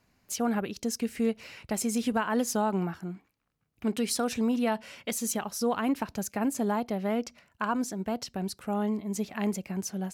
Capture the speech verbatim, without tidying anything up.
habe ich das Gefühl, dass sie sich über alles Sorgen machen. Und durch Social Media ist es ja auch so einfach, das ganze Leid der Welt abends im Bett beim Scrollen in sich einsickern zu lassen.